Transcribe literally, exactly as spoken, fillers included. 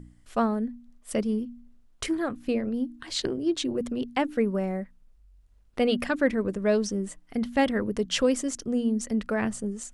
"Fawn," said he, "do not fear me. I shall lead you with me everywhere." Then he covered her with roses, and fed her with the choicest leaves and grasses.